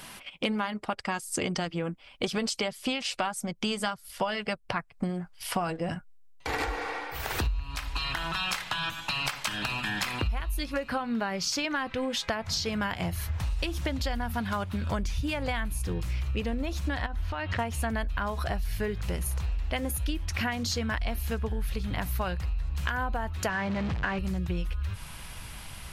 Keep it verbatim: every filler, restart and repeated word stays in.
in meinen Podcast zu interviewen. Ich wünsche dir viel Spaß mit dieser vollgepackten Folge. Herzlich willkommen bei Schema Du statt Schema F. Ich bin Jenna von Houten und hier lernst du, wie du nicht nur erfolgreich, sondern auch erfüllt bist. Denn es gibt kein Schema F für beruflichen Erfolg, aber deinen eigenen Weg.